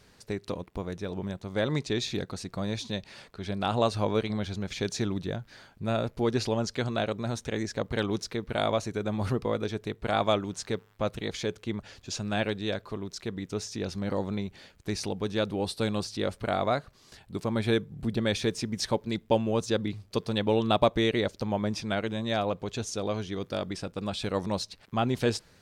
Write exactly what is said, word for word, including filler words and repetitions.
z tejto odpovede, lebo mňa to veľmi teší, ako si konečne akože nahlas hovoríme, že sme všetci ľudia. Na pôde Slovenského národného strediska pre ľudské práva si teda môžeme povedať, že tie práva ľudské patria všetkým, čo sa narodia ako ľudské bytosti a sme rovní v tej slobode a dôstojnosti a v právach. Dúfame, že budeme všetci byť schopní pomôcť, aby toto nebolo na papieri a v tom momente narodenia, ale počas celého života, aby sa tá naša rovnosť manifestovala